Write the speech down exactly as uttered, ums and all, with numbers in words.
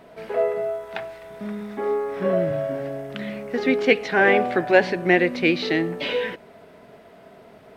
As we take time for blessed meditation,